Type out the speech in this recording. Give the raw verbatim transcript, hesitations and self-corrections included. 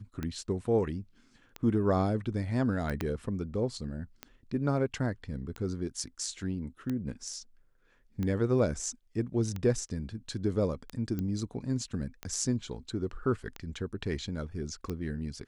Cristofori, who derived the hammer idea from the dulcimer, did not attract him because of its extreme crudeness. Nevertheless, it was destined to develop into the musical instrument essential to the perfect interpretation of his clavier music.